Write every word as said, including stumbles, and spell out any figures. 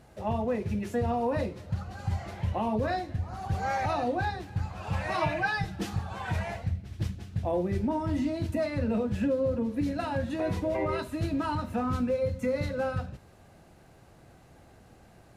All way. Can you say all way? All way? All way? All way? Oh oui, moi j'étais l'autre jour au village pour voir si ma femme était là.